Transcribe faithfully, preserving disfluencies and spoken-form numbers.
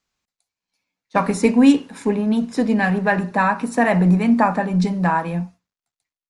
Ciò che seguì fu l'inizio di una rivalità che sarebbe diventata leggendaria.